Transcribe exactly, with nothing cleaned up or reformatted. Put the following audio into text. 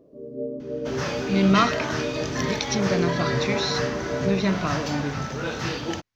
Mais Marc, victime d'un infarctus, ne vient pas au rendez-vous.